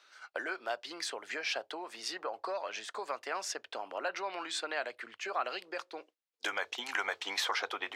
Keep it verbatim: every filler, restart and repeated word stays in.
Le mapping sur le vieux château, visible encore jusqu'au vingt et un septembre. L'adjoint montluçonnais à la culture, Alric Berton. De mapping, le mapping sur le château des